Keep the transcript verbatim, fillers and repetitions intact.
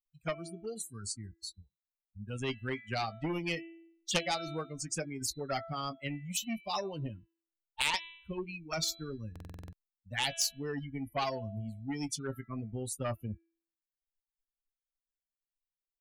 He covers the Bulls for us here at The Score and does a great job doing it. Check out his work on six seventy the score dot com, and you should be following him at Cody Westerland. That's where you can follow him. He's really terrific on the Bull stuff, and